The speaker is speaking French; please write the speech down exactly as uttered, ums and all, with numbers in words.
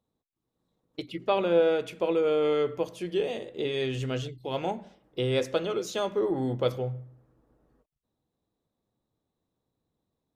Et tu parles, tu parles portugais et j'imagine couramment et espagnol aussi un peu ou pas trop?